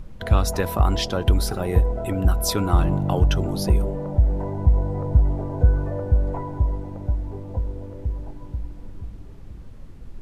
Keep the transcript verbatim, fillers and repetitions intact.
Podcast der Veranstaltungsreihe im Nationalen Automuseum.